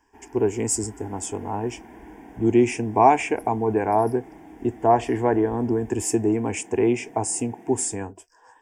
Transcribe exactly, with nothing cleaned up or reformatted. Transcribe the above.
por agências internacionais, duration baixa a moderada e taxas variando entre C D I mais três a cinco por cento.